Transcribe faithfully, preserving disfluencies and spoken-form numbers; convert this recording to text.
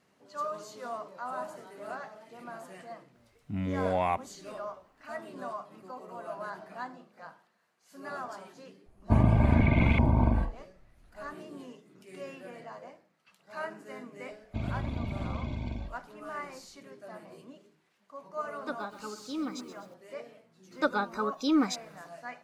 調子を合わせてはいけません。いや、むしろ神の御心は何か、すなわち何が望まれ、神に受け入れられ、完全であるのかをわきまえ知るために、心の意志によって自分を変えなさい。